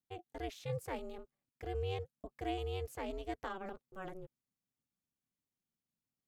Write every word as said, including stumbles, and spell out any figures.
Russian സൈന്യം Crimean Ukrainian സൈനിക താവളം വളഞ്ഞു.